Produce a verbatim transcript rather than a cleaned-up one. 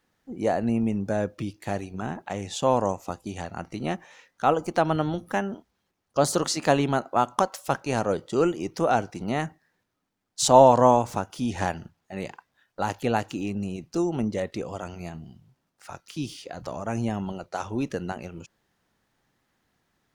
yakni min babi karima ay soro fakihan. Artinya kalau kita menemukan konstruksi kalimat waqad fakihar rajul itu artinya soro fakihan. Jadi laki-laki ini itu menjadi orang yang fakih atau orang yang mengetahui tentang ilmu.